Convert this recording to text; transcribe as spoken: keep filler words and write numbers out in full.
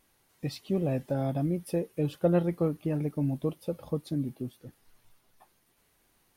Eskiola eta Aramitse Euskal Herriko ekialdeko muturtzat jotzen dituzte.